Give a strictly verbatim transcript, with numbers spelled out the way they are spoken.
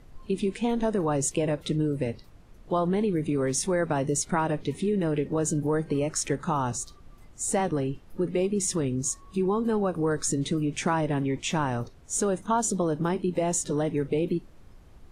if you can't otherwise get up to move it. While many reviewers swear by this product, a few note it wasn't worth the extra cost. Sadly, with baby swings, you won't know what works until you try it on your child, so if possible it might be best to let your baby